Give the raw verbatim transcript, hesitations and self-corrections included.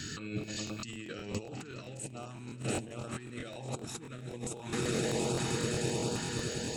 Ähm, die äh, Vocalaufnahmen mehr oder weniger auch auf Hintergrund von